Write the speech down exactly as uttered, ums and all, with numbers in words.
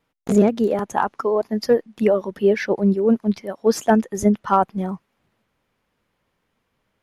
Sehr geehrte Abgeordnete, die Europäische Union und Russland sind Partner.